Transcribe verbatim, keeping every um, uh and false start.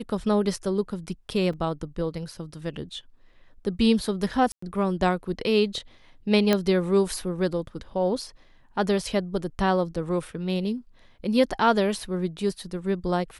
Chekhov noticed a look of decay about the buildings of the village. The beams of the huts had grown dark with age, many of their roofs were riddled with holes, others had but the tile of the roof remaining, and yet others were reduced to the rib-like